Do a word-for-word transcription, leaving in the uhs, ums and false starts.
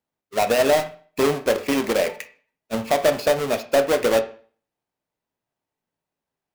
La vela té un perfil grec. Em fa pensar en una estàtua que va